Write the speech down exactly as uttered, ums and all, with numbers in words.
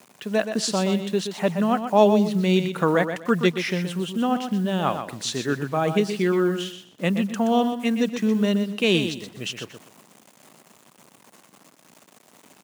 that the scientist had not always made correct predictions was not now considered by his hearers, and Tom and the two men gazed at Mister